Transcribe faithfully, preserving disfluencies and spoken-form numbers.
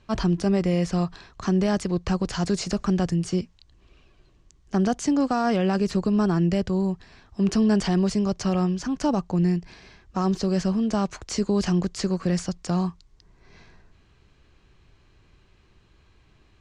단점에 대해서 관대하지 못하고 자주 지적한다든지, 남자친구가 연락이 조금만 안 돼도 엄청난 잘못인 것처럼 상처받고는 마음속에서 혼자 북치고 장구치고 그랬었죠.